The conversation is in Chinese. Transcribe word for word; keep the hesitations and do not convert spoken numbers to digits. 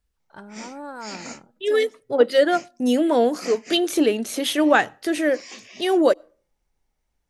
啊，因为这我觉得柠檬和冰淇淋其实晚就是因为我